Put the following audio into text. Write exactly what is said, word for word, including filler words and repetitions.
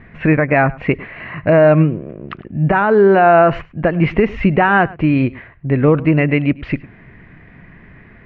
nostri ragazzi. Um, dal, dagli stessi dati dell'ordine degli psicologi